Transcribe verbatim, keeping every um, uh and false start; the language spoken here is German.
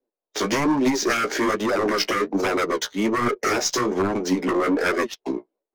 Zudem ließ er für die Angestellten seiner Betriebe erste Wohnsiedlungen errichten.